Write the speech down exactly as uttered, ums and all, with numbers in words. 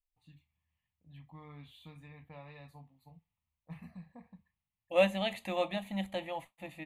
sportif. Du coup, euh, je choisirais Ferrari à cent pour cent. Ouais, c'est vrai que je te vois bien finir ta vie en féfé.